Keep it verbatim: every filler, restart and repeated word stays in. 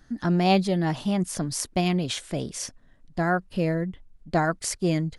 Imagine a handsome Spanish face, dark-haired, dark-skinned,